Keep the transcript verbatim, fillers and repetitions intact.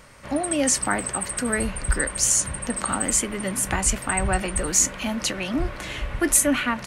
only as part of tour groups. The policy didn't specify whether those entering would still have